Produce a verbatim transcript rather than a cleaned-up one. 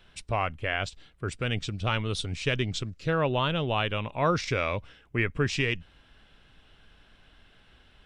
podcast, for spending some time with us and shedding some Carolina light on our show. We appreciate